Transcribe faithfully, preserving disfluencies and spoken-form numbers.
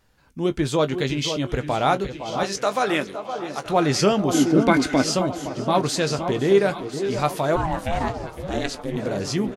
no episódio que a gente tinha preparado, mas está valendo. Atualizamos com participação de Mauro César Pereira e Rafael da E S P N Brasil.